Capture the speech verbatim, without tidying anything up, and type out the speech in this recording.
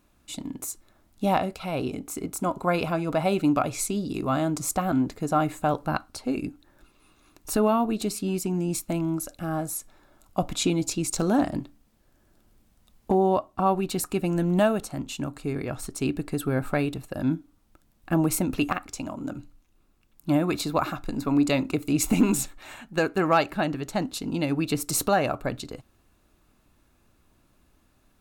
Yeah, okay, it's it's not great how you're behaving, but I see you, I understand, because I felt that too. So are we just using these things as opportunities to learn? Or are we just giving them no attention or curiosity because we're afraid of them, and we're simply acting on them? You know, which is what happens when we don't give these things the, the right kind of attention. You know, we just display our prejudice.